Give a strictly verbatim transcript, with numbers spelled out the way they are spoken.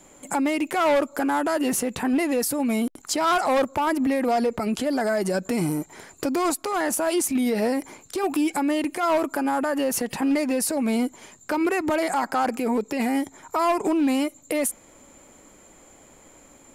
America और Canada जैसे ठंडे देशों में चार और पाँच ब्लेड वाले पंखे लगाए जाते हैं। तो दोस्तों ऐसा इसलिए है क्योंकि अमेरिका और कनाडा जैसे ठंडे देशों में कमरे बड़े आकार के होते हैं और उनमें